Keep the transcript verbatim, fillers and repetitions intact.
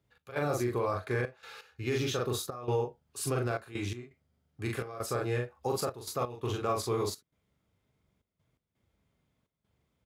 Pre nás je to ľahké. Ježiša to stálo smrť na kríži, vykrvácanie. Otca to stalo to, že dal svojho syna.